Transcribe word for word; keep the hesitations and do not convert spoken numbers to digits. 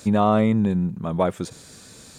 nine, and my wife was